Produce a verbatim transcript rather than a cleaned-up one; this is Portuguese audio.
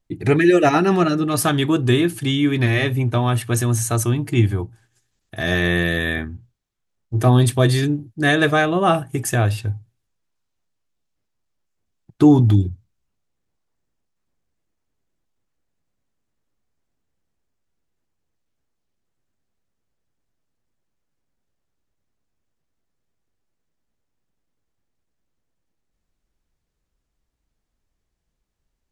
E pra melhorar, a namorada do nosso amigo odeia frio e neve, então acho que vai ser uma sensação incrível. É, Então a gente pode, né, levar ela lá. O que que você acha? Tudo.